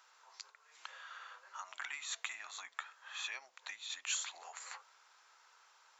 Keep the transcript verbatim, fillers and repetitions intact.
английский язык семь тысяч слов